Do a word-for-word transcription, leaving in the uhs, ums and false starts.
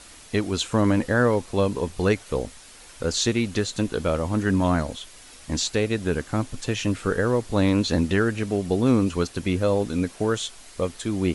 It was from an Aero Club of Blakeville, a city distant about a hundred miles, and stated that a competition for aeroplanes and dirigible balloons was to be held in the course of two weeks.